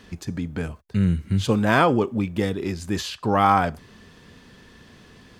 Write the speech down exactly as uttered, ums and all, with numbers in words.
to be built. Mm-hmm. So now what we get is this scribe